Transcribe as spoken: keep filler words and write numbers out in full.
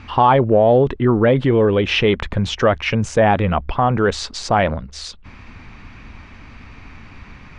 high-walled, irregularly shaped construction sat in a ponderous silence.